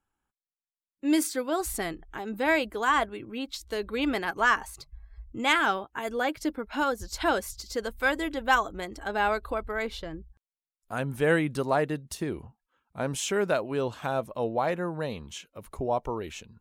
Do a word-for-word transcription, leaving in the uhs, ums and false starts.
Mister Wilson, I'm very glad we reached the agreement at last. Now, I'd like to propose a toast to the further development of our corporation. I'm very delighted, too. I'm sure that we'll have a wider range of cooperation.